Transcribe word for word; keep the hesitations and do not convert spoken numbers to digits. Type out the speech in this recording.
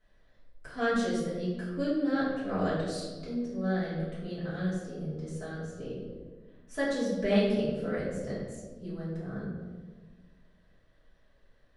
conscious that he could not draw a distinct line between honesty and dishonesty. Such as banking, for instance, he went on.